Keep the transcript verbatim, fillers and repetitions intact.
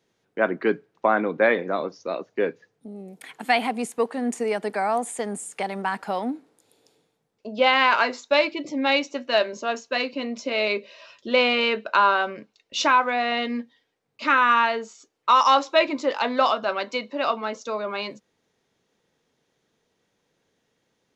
we had a good final day. That was that was good. Mm. Faye, have you spoken to the other girls since getting back home? Yeah, I've spoken to most of them. So I've spoken to Lib, um, Sharon, Kaz. I I've spoken to a lot of them. I did put it on my story on my Instagram.